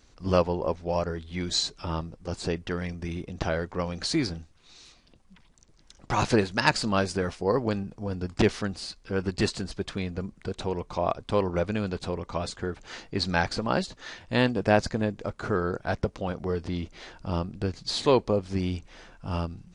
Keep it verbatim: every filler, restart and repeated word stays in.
level of water use, um, let's say during the entire growing season. Profit is maximized, therefore, when when the difference or the distance between the the total co total revenue and the total cost curve is maximized, and that's going to occur at the point where the um, the slope of the um,